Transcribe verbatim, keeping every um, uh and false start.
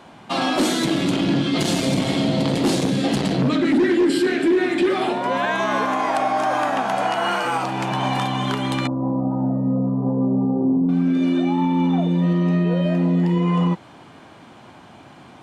Let me hear you, San Diego!